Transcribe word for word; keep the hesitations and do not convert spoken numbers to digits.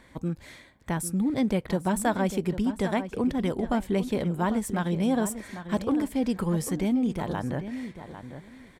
Das nun entdeckte wasserreiche Gebiet direkt unter der Oberfläche im Valles Marineris hat ungefähr die Größe der Niederlande.